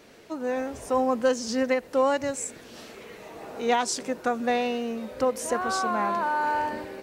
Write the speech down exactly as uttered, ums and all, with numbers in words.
Sou uma das diretoras e acho que também todos se apaixonaram.